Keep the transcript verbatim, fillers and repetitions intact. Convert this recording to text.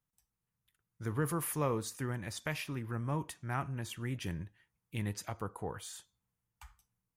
The river flows through an especially remote mountainous region in its upper course.